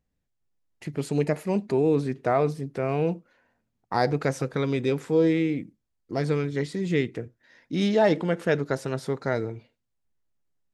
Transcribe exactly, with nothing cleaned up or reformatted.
Tipo, eu sou muito afrontoso e tal, então a educação que ela me deu foi mais ou menos desse jeito. E aí, como é que foi a educação na sua casa?